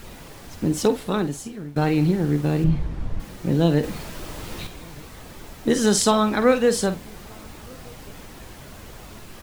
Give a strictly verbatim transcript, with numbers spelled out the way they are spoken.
It's been so fun to see everybody and hear everybody. We love it. This is a song, I wrote this a